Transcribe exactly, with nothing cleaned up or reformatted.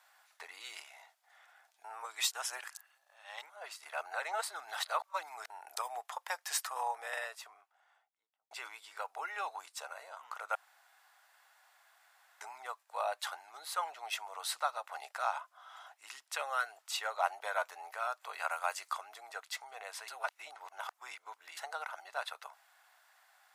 먹이시다셀 람나링어스는 나스나고인 너무 퍼펙트 스톰에 지금 이제 위기가 몰려오고 있잖아요. 음. 그러다 능력과 전문성 중심으로 쓰다가 보니까 일정한 지역 안배라든가 또 여러 가지 검증적 측면에서 생각을 합니다. 저도.